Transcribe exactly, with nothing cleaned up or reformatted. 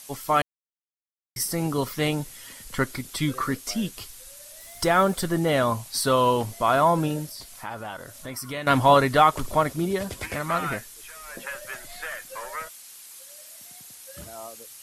will find a single thing to, to critique down to the nail. So, by all means, have at her. Thanks again. I'm Holiday Doc with Quantic Media, and I'm out of here.